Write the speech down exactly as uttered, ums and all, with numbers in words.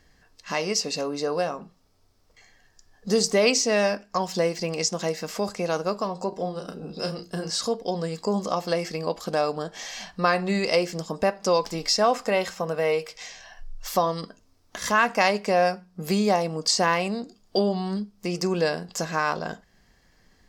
Hij is er sowieso wel. Dus deze aflevering is nog even... Vorige keer had ik ook al een, kop onder, een, een schop onder je kont aflevering opgenomen. Maar nu even nog een pep talk die ik zelf kreeg van de week. Van ga kijken wie jij moet zijn om die doelen te halen.